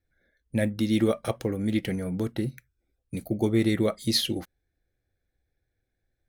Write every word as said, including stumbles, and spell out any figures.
n'addirirwa Apollo Milton Obote ne kugobererwa Isuufu.